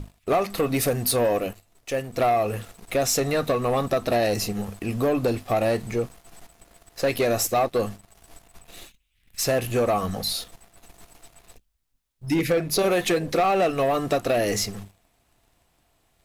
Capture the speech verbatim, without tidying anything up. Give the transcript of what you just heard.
L'altro difensore centrale che ha segnato al novantatreesimo il gol del pareggio, sai chi era stato? Sergio Ramos. Difensore centrale al novantatreesimo.